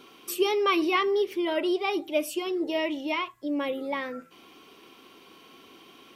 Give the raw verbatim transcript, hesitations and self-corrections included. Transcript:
Nació en Miami, Florida y creció en Georgia y Maryland.